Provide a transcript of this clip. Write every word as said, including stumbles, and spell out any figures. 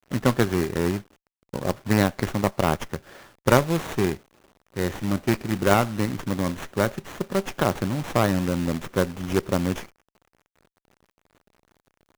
Então, quer dizer, aí vem a questão da prática. Para você é, se manter equilibrado em cima de uma bicicleta, você precisa praticar. Você não sai andando na bicicleta de dia para noite.